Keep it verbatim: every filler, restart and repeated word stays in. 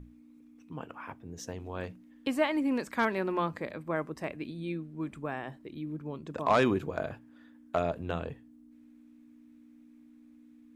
might not happen the same way. Is there anything that's currently on the market of wearable tech that you would wear, that you would want to buy? That I would wear? Uh, no.